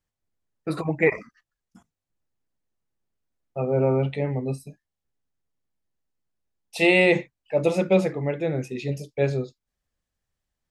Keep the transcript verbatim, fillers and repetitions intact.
Pues como que, a ver, a ver, ¿qué me mandaste? Sí, catorce pesos se convierte en seiscientos pesos.